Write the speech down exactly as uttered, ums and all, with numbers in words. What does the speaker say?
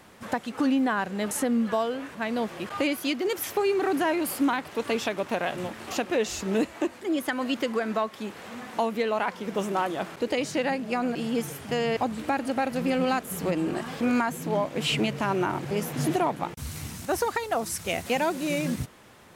Taki kulinarny symbol Hajnówki. To jest jedyny w swoim rodzaju smak tutejszego terenu. Przepyszny, niesamowity, głęboki, o wielorakich doznaniach. Tutejszy region jest od bardzo, bardzo wielu lat słynny. Masło, śmietana jest zdrowa. To są hajnowskie pierogi.